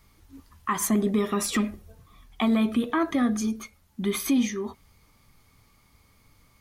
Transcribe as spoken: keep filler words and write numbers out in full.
À sa libération, elle a été interdite de séjour.